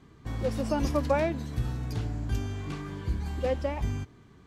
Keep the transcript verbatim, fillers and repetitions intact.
There's the son of a bird. Jaja.